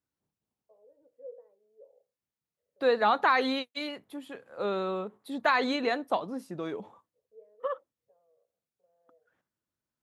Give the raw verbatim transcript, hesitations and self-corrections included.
对，然后大一就是呃，就是大一连早自习都有。